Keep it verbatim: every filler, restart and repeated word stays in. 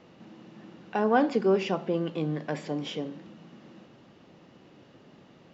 I want to go shopping in Asuncion